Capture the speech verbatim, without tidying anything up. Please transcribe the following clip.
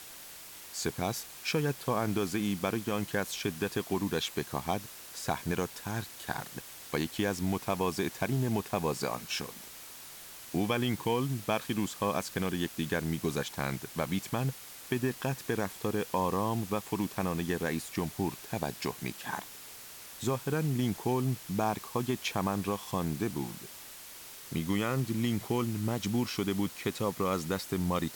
سپس شاید تا اندازه‌ای برای آنکه از شدت غرورش بکاهد صحنه را ترک کرد و یکی از متواضع‌ترین متواضعان شد. او و لینکلن برخی روزها از کنار یکدیگر می‌گذشتند و ویتمن به دقت به رفتار آرام و فروتنانه رئیس جمهور توجه می‌کرد. ظاهراً لینکلن برگ‌های چمن را خوانده بود. می‌گویند لینکلن مجبور شده بود کتاب را از دست ماریت